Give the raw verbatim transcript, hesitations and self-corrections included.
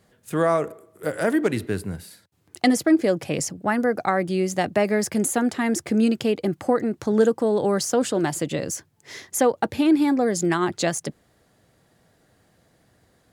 throughout everybody's business. In the Springfield case, Weinberg argues that beggars can sometimes communicate important political or social messages. So a panhandler is not just a